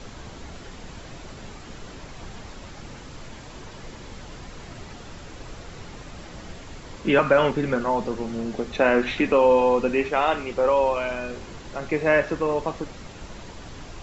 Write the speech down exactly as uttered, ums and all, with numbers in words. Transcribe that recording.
Sì, vabbè, è un film noto comunque, cioè è uscito da dieci anni, però eh, anche se è stato fatto